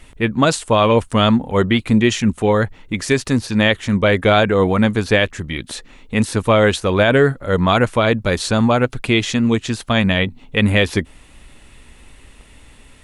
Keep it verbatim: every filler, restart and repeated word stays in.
It must follow from or be conditioned for existence and action by God or one of his attributes, insofar as the latter are modified by some modification which is finite and has a